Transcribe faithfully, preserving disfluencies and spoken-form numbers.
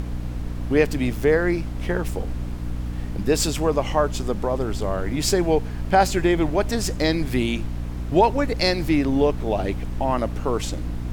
We have to be very careful. And this is where the hearts of the brothers are. You say, well, Pastor David, what does envy, what would envy look like on a person?